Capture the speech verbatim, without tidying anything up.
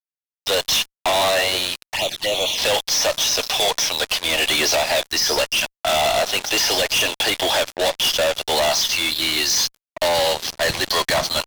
that I have never felt such support from the community as I have this election. Uh, I think this election people have watched over the last few years of a Liberal government